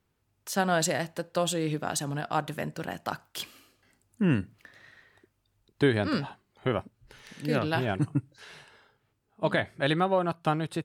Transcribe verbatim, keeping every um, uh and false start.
Sanoisin, että tosi hyvä semmoinen adventure-takki. Hmm. Tyhjentävä. Mm. Hyvä. Kyllä. Hienoa. Okei, okay, eli mä voin ottaa nyt sitten